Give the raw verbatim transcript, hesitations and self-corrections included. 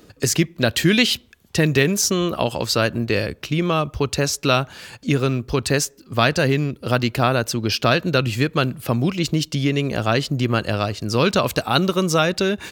Es gibt natürlich Tendenzen, auch auf Seiten der Klimaprotestler, ihren Protest weiterhin radikaler zu gestalten. Dadurch wird man vermutlich nicht diejenigen erreichen, die man erreichen sollte. Auf der anderen Seite